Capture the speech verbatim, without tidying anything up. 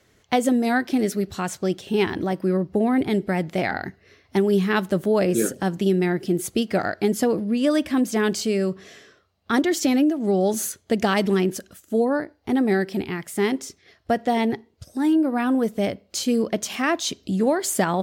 as American as we possibly can. Like, we were born and bred there, and we have the voice yeah. of the American speaker. And so it really comes down to understanding the rules, the guidelines for an American accent, but then playing around with it to attach yourself